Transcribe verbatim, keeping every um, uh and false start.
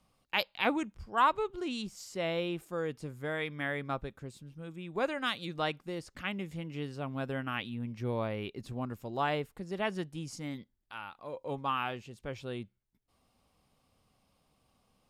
I, I would probably say for It's a Very Merry Muppet Christmas Movie, whether or not you like this kind of hinges on whether or not you enjoy It's a Wonderful Life, because it has a decent uh, o- homage, especially